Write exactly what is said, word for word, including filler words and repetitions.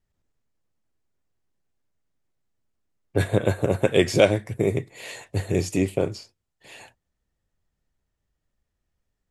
Exactly. His defense.